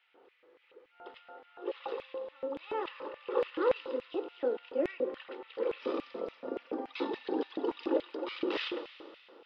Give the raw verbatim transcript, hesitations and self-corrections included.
How did you get so dirty?